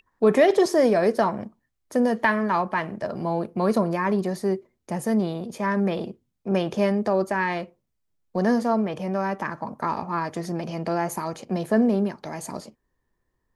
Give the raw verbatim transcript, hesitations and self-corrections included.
我觉得就是有一种真的当老板的某某一种压力，就是假设你现在每每天都在，我那个时候每天都在打广告的话，就是每天都在烧钱，每分每秒都在烧钱。